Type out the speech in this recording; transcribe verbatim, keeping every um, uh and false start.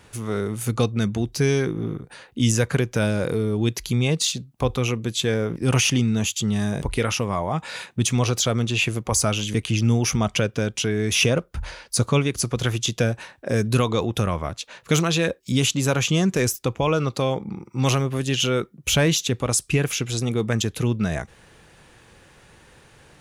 w wygodne buty i zakryte łydki mieć po to, żeby cię roślinność nie pokieraszowała. Być może trzeba będzie się wyposażyć w jakiś nóż, maczetę czy sierp, cokolwiek, co potrafi ci tę drogę utorować. W każdym razie, jeśli zarośnięte jest to pole, no to możemy powiedzieć, że przejście po raz pierwszy przez niego będzie trudne. Jak